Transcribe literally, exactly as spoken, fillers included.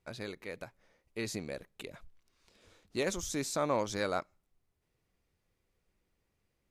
selkeää esimerkkiä. Jeesus siis sanoo siellä